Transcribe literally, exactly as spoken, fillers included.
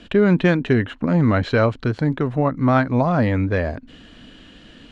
Too intent to explain myself to think of what might lie in that.